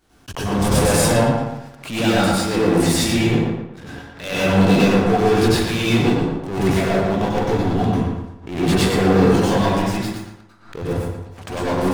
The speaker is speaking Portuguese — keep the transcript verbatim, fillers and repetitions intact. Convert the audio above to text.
uma direção que antes dele oficio era um dinheiro um pouco desafio qualificado como uma Copa do Mundo, e desde que o Ronaldo existe,